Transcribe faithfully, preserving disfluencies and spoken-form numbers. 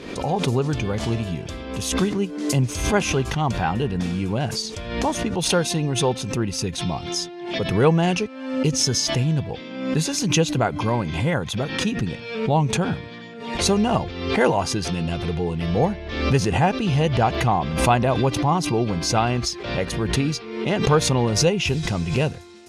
all delivered directly to you, discreetly and freshly compounded in the U S Most people start seeing results in three to six months. But the real magic? It's sustainable. This isn't just about growing hair, it's about keeping it long term. So no, hair loss isn't inevitable anymore. Visit happy head dot com and find out what's possible when science, expertise, and personalization come together.